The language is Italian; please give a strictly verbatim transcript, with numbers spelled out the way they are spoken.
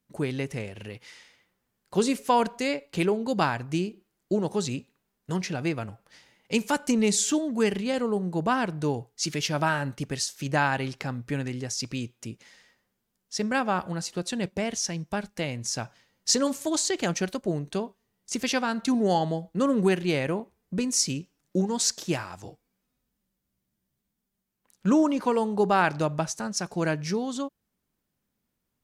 quelle terre. Così forte che i Longobardi uno così non ce l'avevano. E infatti nessun guerriero longobardo si fece avanti per sfidare il campione degli Assipitti. Sembrava una situazione persa in partenza, se non fosse che a un certo punto si fece avanti un uomo, non un guerriero, bensì uno schiavo. L'unico longobardo abbastanza coraggioso